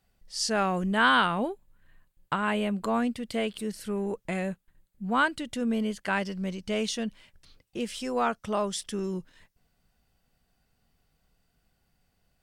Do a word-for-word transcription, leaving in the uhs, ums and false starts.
So now I am going to take you through a one to two minute guided meditation. If you are close to